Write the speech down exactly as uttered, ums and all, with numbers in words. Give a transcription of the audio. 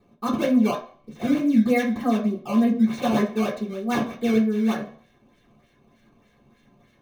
I'll tell you what, if any of you dare to tell me, I'll make you sorry for it till the last day of your life.